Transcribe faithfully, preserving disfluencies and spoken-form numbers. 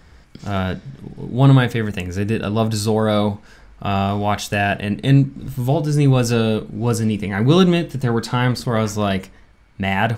Uh, one of my favorite things. I did. I loved Zorro. Uh, watched that, and and Walt Disney was a was a neat thing. I will admit that there were times where I was like mad